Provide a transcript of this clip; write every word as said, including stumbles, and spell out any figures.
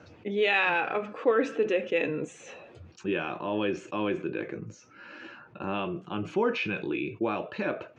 Yeah, of course the Dickens. Yeah, always, always the Dickens. Um, unfortunately, while Pip